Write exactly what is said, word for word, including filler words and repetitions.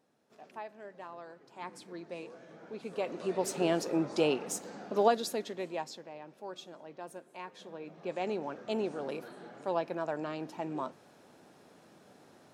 That five hundred dollars tax rebate we could get in people's hands in days. What the legislature did yesterday, unfortunately, doesn't actually give anyone any relief for like another nine, ten months.